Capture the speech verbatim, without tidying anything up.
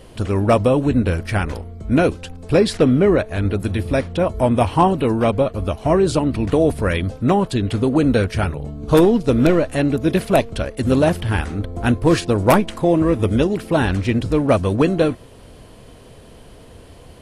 to the rubber window channel. Note: place the mirror end of the deflector on the harder rubber of the horizontal door frame, not into the window channel. Hold the mirror end of the deflector in the left hand and push the right corner of the milled flange into the rubber window